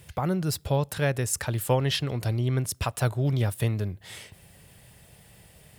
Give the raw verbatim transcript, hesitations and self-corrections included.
Spannendes Porträt des kalifornischen Unternehmens Patagonia finden.